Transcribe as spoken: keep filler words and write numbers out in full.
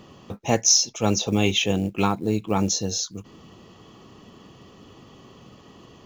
A pet's transformation gladly grants his